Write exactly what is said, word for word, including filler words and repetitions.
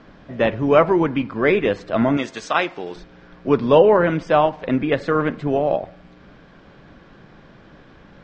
that whoever would be greatest among his disciples would lower himself and be a servant to all.